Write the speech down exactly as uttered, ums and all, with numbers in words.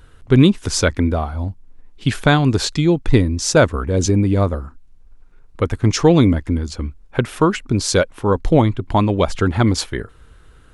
Beneath the second dial, he found the steel pin severed as in the other, but the controlling mechanism had first been set for a point upon the western hemisphere.